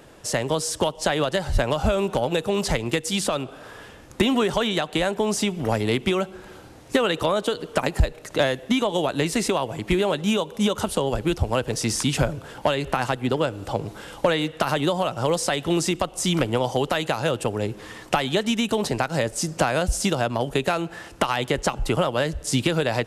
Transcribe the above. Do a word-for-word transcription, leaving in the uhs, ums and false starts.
成個國際或者成個香港嘅工程嘅資訊，點會可以有幾間公司圍你標呢？因為你講得出大誒呢個個圍，你即使話圍標，因為呢、這個呢、這個級數嘅圍標同我哋平時市場我哋大廈遇到嘅唔同。我哋大廈遇到可能好多細公司不知名用個好低價喺度做你，但係而家呢啲工程大家係知，大家知道係某幾間大嘅集團，可能或者自己佢哋係